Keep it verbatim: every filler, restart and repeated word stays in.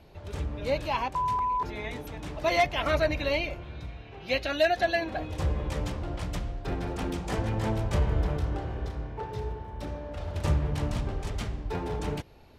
ये क्या है भाई, ये कहाँ से निकले ये ये चल ले ना चल ले इन पे।